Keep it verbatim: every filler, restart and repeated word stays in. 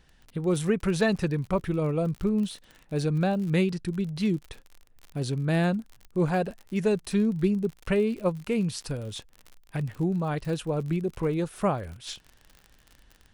He was represented in popular lampoons as a man made to be duped, as a man who had hitherto been the prey of gamesters, and who might as well be the prey of friars.